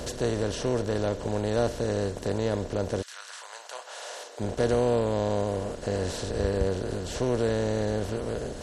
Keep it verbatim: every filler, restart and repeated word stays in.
Este y del sur de la comunidad eh, tenían plantas de fomento, pero eh, el sur... Eh,